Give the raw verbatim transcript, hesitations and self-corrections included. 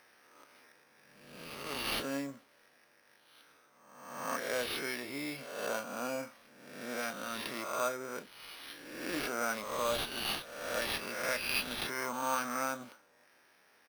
Same. Yeah, through the E. I don't know. You don't know until you play with it. These are only prices. Actually practice material mine run.